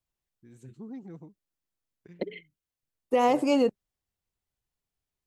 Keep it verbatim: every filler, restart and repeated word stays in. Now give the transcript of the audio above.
Uy, no. ¿Sabes que yo